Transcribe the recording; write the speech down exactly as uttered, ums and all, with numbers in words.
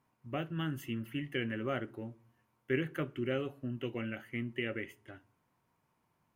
Batman se infiltra en el barco, pero es capturado junto con la agente Avesta.